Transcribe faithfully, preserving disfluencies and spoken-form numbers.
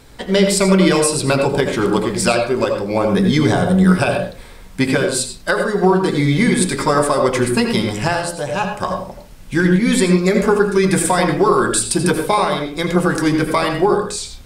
make somebody else's mental picture look exactly like the one that you have in your head. Because every word that you use to clarify what you're thinking has the hat problem. You're using imperfectly defined words to define imperfectly defined words.